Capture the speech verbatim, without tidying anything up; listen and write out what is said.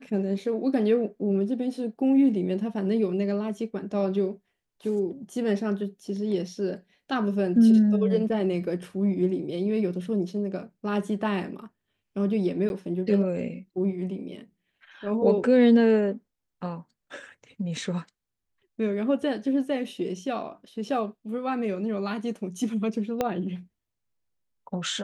可能是我感觉我我们这边是公寓里面，它反正有那个垃圾管道就，就基本上就其实也是大部分其实都扔嗯，在那个厨余里面，因为有的时候你是那个垃圾袋嘛，然后就也没有分，就扔到对，厨余里面。然后我个人的，哦，你说，没有，然后在就是在学校，学校不是外面有那种垃圾桶，基本上就是乱扔。哦，是